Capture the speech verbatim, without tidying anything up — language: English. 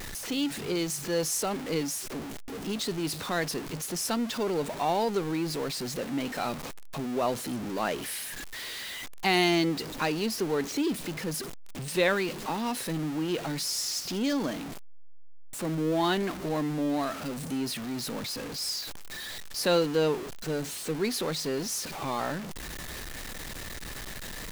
thief is the sum is each of these parts. It's the sum total of all the resources that make up a wealthy life. And I use the word thief because very often we are stealing from one or more of these resources. So the the, the resources are